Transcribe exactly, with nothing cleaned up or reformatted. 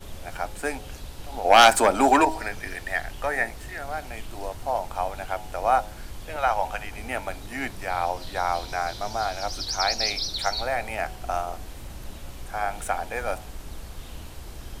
นะครับซึ่งต้องบอกว่าส่วนลูกๆคนอื่นๆเนี่ยก็ยังเชื่อว่าในตัวพ่อของเขานะครับแต่ว่าเรื่องราวของคดีนี้เนี่ยมันยืดยาวยาวนานมากๆนะครับสุดท้ายในครั้งแรกเนี่ยทางศาลได้